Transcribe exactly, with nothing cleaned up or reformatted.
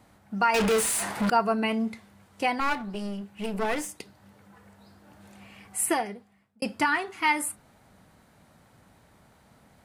by this government cannot be reversed? Sir, the time has